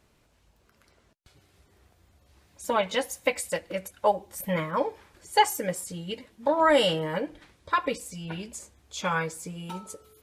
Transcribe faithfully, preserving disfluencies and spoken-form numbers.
So I just fixed it. It's oats now, sesame seed, bran, poppy seeds, chia seeds,